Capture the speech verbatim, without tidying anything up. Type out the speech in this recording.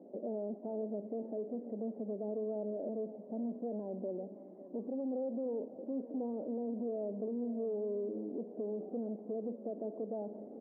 Savez za Čeha i Češke besede Daruvar reći samo sve najbolje. U prvom redu tu smo negdje blizu, su, su nam sjedišta, tako da